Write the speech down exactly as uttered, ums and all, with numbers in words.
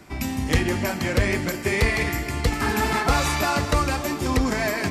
ed io cambierei per te. Basta con le avventure.